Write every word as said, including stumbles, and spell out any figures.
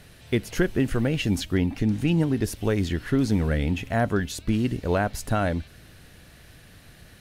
Its trip information screen conveniently displays your cruising range, average speed, elapsed time,